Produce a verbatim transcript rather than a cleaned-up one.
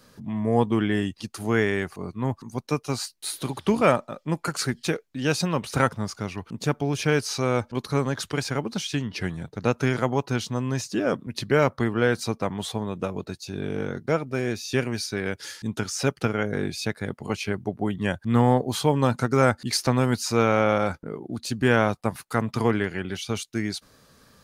модулей, гитвеев. Ну, вот эта структура, ну, как сказать, те, я все равно абстрактно скажу. У тебя получается, вот когда на экспрессе работаешь, у тебя ничего нет. Когда ты работаешь на Nest, у тебя появляются там, условно, да, вот эти гарды, сервисы, интерсепторы, всякая прочая бубуйня. Но, условно, когда их становится у тебя там в контроллере или что ж ты